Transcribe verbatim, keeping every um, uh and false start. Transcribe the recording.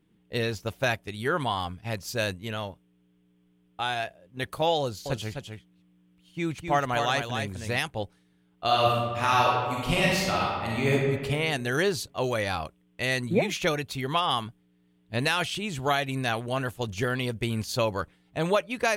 is the fact that your mom had said, you know, uh, Nicole is such a, such a huge, huge part of my part life, of my life, an example of how you can stop, and you, you can. There is a way out, and yeah. you showed it to your mom, and now she's riding that wonderful journey of being sober. And what you guys